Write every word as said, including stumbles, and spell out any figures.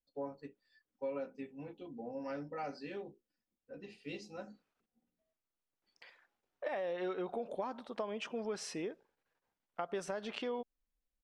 esporte coletivo muito bom, mas no Brasil é difícil, né? É, eu, eu concordo totalmente com você, apesar de que eu